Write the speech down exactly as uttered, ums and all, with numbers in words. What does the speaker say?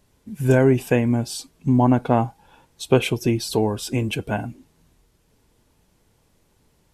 Very famous Monaka specialty stores in Japan.